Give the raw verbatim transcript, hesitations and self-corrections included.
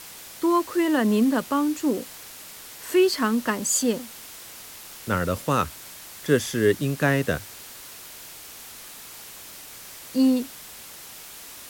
多亏了您的帮助，非常感谢。哪儿的话，这是应该的。一，